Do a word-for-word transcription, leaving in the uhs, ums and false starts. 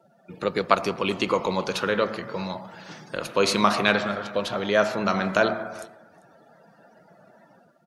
el propio partido político como tesorero, que como os podéis imaginar es una responsabilidad fundamental.